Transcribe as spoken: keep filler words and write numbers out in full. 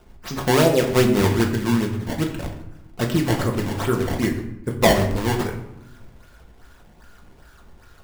For all that right now we have been doing in the public now, I keep on coming to service here, the following promotion.